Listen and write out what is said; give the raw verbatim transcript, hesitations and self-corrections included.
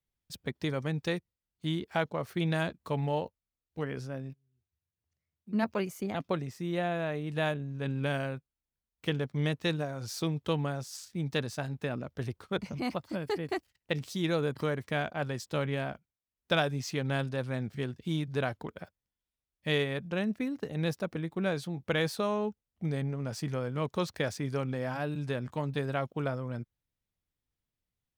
respectivamente, y Awkwafina como pues el, una policía. Una policía ahí la, la, la que le mete el asunto más interesante a la película, el, el giro de tuerca a la historia tradicional de Renfield y Drácula. Eh, Renfield en esta película es un preso en un asilo de locos que ha sido leal del conde Drácula durante